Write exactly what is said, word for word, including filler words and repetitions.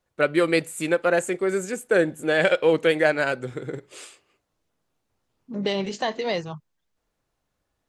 Para biomedicina parecem coisas distantes, né? Ou tô enganado? Bem distante mesmo.